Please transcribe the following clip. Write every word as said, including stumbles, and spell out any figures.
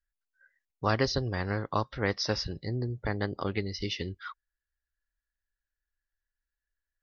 Waddesdon Manor operates as an independent organisation